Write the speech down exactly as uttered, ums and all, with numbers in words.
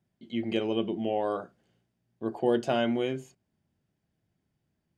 you can get a little bit more record time with.